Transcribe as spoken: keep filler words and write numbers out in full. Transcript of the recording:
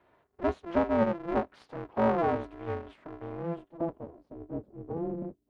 This generally blocks temporalized views from being used locals and that environment